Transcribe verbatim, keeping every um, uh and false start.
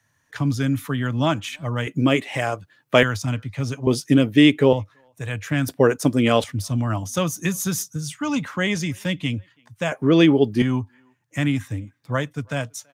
comes in for your lunch, all right, might have virus on it because it was in a vehicle that had transported something else from somewhere else. So it's, it's this, this really crazy thinking that that really will do anything, right? That that's